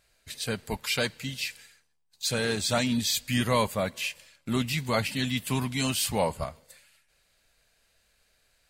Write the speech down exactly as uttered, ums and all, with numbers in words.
chce pokrzepić, chce zainspirować ludzi właśnie liturgią słowa.